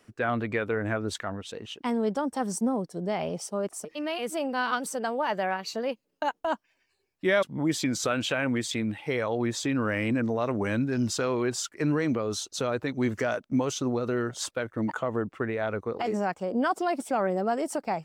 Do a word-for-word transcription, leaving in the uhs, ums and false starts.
down together and have this conversation. And we don't have snow today, so it's amazing uh, Amsterdam weather, actually. Yeah, we've seen sunshine, we've seen hail, we've seen rain and a lot of wind, and so it's in rainbows. So I think we've got most of the weather spectrum covered pretty adequately. Exactly. Not like Florida, but it's okay.